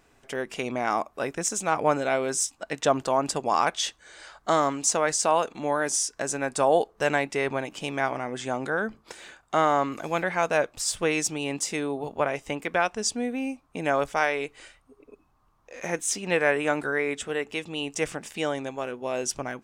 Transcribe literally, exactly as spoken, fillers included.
after it came out. Like, this is not one that I was I jumped on to watch. Um, so I saw it more as, as an adult than I did when it came out when I was younger. Um, I wonder how that sways me into what I think about this movie. You know, if I had seen it at a younger age, would it give me a different feeling than what it was when I